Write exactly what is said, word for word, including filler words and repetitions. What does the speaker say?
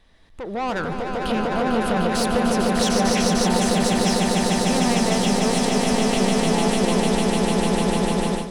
But water came only from expensive extractions. Can I imagine most of the